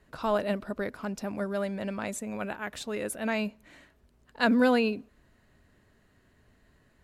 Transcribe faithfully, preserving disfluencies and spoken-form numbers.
call it inappropriate content, we're really minimizing what it actually is. And I am really